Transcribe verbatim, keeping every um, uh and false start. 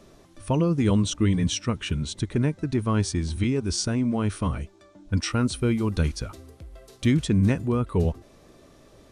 Follow the on-screen instructions to connect the devices via the same Wi-Fi and transfer your data. Due to network or